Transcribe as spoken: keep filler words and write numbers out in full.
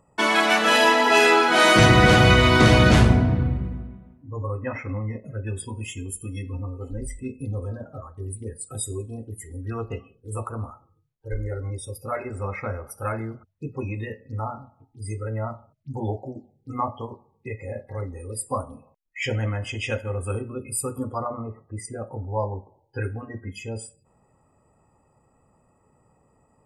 Доброго дня, шановні радіослухачі, у студії Богдан Рудницький і новини Радіо СБС. А сьогодні у цьому бюлетені. Зокрема, прем'єр-міністр Австралії залишає Австралію і поїде на зібрання блоку НАТО, яке пройде в Іспанії. Щонайменше четверо загиблих і сотні поранених після обвалу трибуни під час